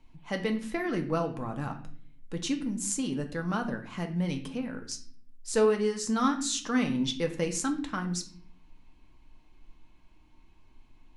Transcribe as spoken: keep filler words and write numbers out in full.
had been fairly well brought up, but you can see that their mother had many cares. So it is not strange if they sometimes